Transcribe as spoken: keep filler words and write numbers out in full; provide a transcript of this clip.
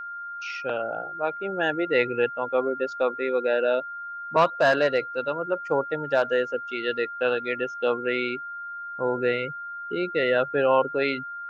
अच्छा, बाकी मैं भी देख लेता हूँ कभी डिस्कवरी वगैरह। बहुत पहले देखता था, मतलब छोटे में ज्यादा ये सब चीजें देखता था कि डिस्कवरी हो गई, ठीक है, या फिर और कोई